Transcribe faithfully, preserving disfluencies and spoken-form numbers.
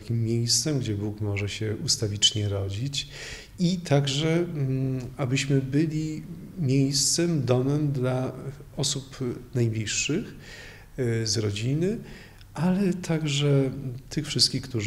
takim miejscem, gdzie Bóg może się ustawicznie rodzić i także, abyśmy byli miejscem, domem dla osób najbliższych z rodziny, ale także tych wszystkich, którzy